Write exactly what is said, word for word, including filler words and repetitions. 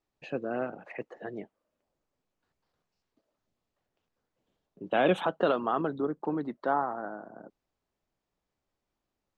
باشا ده في حتة تانية. انت عارف حتى لما عمل دور الكوميدي بتاع